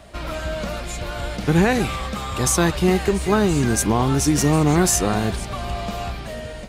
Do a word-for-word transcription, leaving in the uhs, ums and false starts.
But hey, guess I can't complain as long as he's on our side.